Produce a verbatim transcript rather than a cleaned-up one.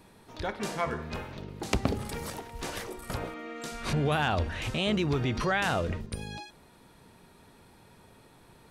Duck and cover. Wow, Andy would be proud.